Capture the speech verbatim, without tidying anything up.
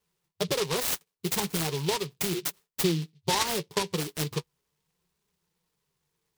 A bit of risk. You're taking out a lot of debt to buy a property and